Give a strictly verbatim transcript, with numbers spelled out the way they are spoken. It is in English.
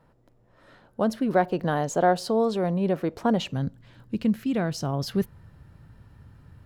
Once we recognize that our souls are in need of replenishment, we can feed ourselves with